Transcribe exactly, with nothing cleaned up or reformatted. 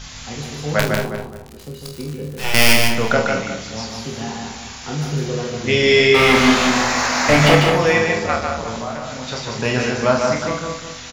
Bueno, bueno, bueno. Toca ¿Y en qué podemos transformar muchas botellas de plástico?